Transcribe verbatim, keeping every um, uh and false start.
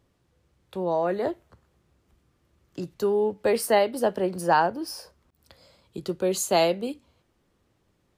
Tu olha e tu percebes aprendizados e tu percebe